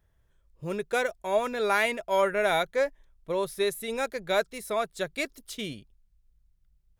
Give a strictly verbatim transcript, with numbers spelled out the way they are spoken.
हुनकर ऑनलाइन ऑर्डरक प्रोसेसिंगक गतिसँ चकित छी।